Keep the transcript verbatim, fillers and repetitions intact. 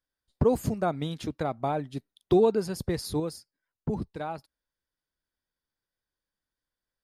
profundamente o trabalho de todas as pessoas por trás